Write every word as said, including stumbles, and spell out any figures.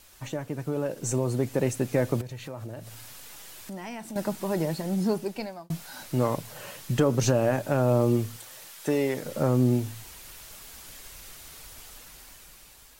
Máš nějaký takovýhle zlozvyk, který jsi teďka jako vyřešila hned? Ne, já jsem jako v pohodě, žádný zlozvyky nemám. No, dobře. Um, ty... Um,